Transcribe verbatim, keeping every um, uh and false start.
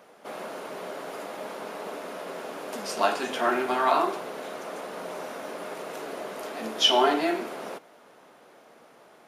Slightly turn him around and join him